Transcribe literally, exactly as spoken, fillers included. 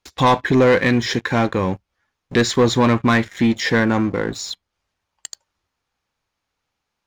popular in Chicago. This was one of my feature numbers.